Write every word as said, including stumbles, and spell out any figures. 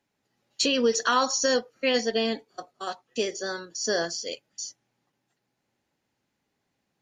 She was also president of Autism Sussex.